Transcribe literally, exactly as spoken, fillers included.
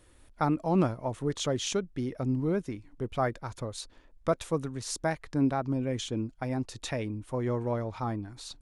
"An honour of which I should be unworthy," replied Athos, "but for the respect and admiration I entertain for your Royal Highness."